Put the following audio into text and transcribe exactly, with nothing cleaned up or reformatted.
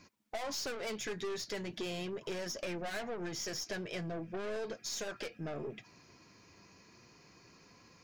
Also introduced in the game is a rivalry system in the World Circuit mode.